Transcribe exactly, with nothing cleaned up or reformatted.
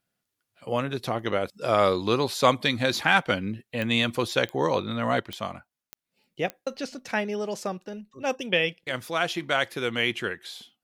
I wanted to talk about a little something has happened in the InfoSec world in the right persona. Yep, just a tiny little something, nothing big. I'm flashing back to the Matrix